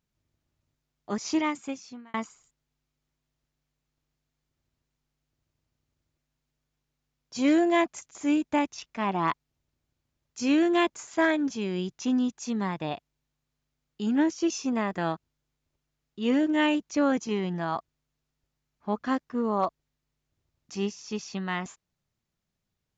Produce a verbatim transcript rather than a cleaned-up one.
お知らせします。じゅうがつついたちからじゅうがつさんじゅういちにちまで、イノシシなど有害鳥獣の捕獲を実施します。